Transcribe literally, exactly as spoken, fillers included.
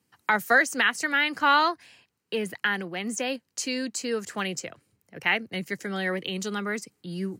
Our first mastermind call is on Wednesday, two two of twenty-two. Okay. And if you're familiar with angel numbers, you